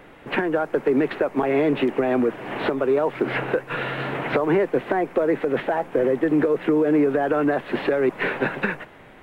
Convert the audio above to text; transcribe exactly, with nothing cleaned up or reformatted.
It turned out that they mixed up my angiogram with somebody else's. So I'm here to thank Buddy for the fact that I didn't go through any of that unnecessary